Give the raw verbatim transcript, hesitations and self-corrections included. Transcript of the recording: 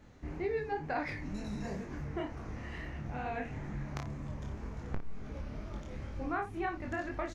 Именно так. У нас Янка даже почти